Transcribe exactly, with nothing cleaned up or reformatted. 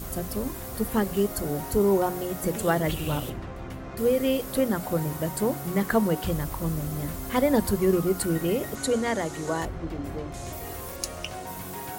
tatu tupangitwo turugamite twarari wao twiri twina kona ithatu na kamwe kena kona inya hari na tuthiururi twiri twina rangi wa irungu